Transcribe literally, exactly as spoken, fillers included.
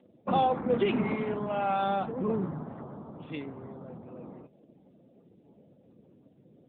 Oh, gila. Gila.